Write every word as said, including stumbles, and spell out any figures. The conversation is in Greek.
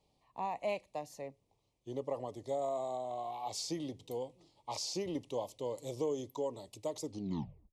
α, έκταση. Είναι πραγματικά ασύλληπτο, ασύλληπτο αυτό, εδώ η εικόνα. Κοιτάξτε την...